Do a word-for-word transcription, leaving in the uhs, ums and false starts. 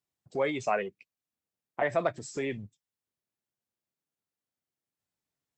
كويس عليك، حاجه تساعدك في الصيد.